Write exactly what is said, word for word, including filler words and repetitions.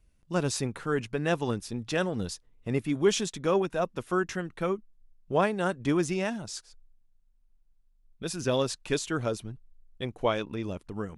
Let us encourage benevolence and gentleness, and if he wishes to go without the fur-trimmed coat, why not do as he asks?" Missus Ellis kissed her husband and quietly left the room.